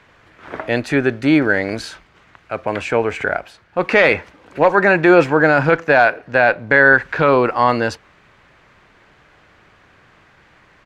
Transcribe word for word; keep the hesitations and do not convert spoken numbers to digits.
into the D-rings up on the shoulder straps. Okay, what we're going to do is we're going to hook that, that bare code on this